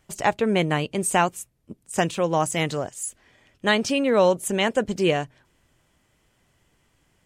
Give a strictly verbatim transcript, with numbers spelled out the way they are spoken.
after midnight in South Central Los Angeles. nineteen-year-old Samantha Padilla